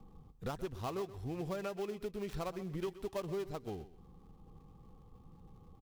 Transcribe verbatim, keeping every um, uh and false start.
রাতে ভালো ঘুম হয় না বলেই তো তুমি সারাদিন বিরক্তকর হয়ে থাকো।